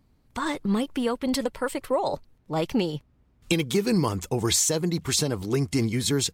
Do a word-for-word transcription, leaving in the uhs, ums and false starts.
but might be open to the perfect role, like me. In a given month, over seventy percent of LinkedIn users